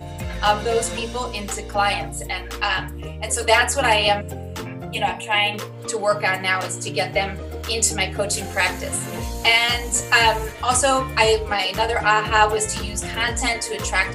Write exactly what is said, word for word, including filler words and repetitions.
of those people into clients. And um, and so that's what I am, you know, I'm trying to work on now, is to get them into my coaching practice. And um, also, I my another aha was to use content to attract